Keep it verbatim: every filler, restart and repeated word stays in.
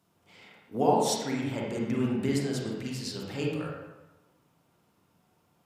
Wall Street had been doing business with pieces of paper.